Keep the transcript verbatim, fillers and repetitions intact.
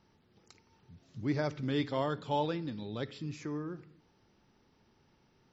We have to make our calling and election sure.